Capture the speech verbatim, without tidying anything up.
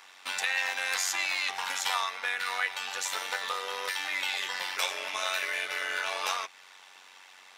Tennessee, who's long been waiting just to load me. Blow Mud River.